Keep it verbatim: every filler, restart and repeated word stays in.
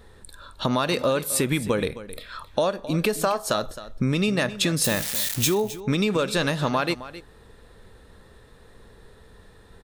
हमारे अर्थ से भी बड़े। और इनके साथ साथ मिनी नेपच्यून्स हैं जो मिनी वर्जन है हमारे